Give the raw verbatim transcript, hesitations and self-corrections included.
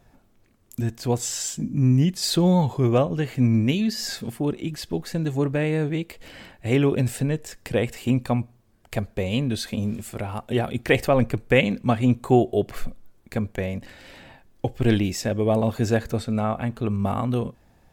Dit was niet zo geweldig nieuws voor Xbox in de voorbije week. Halo Infinite krijgt geen camp- campaign, dus geen verhaal. Ja, je krijgt wel een campaign, maar geen co-op campaign op release. Ze hebben wel al gezegd dat ze na enkele maanden